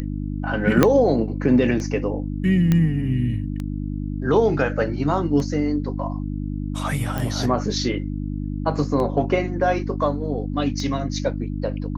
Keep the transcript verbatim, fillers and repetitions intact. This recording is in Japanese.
あのローン組んでるんですけど、うんうんうん、ローンがやっぱりにまんごせんえんとかはいはいはいもしますし、あとその保険代とかもまあいちまん近くいったりとか。